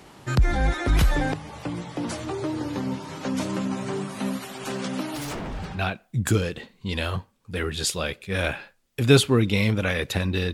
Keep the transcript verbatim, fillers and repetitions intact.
Not good, you know? They were just like, uh, if this were a game that I attended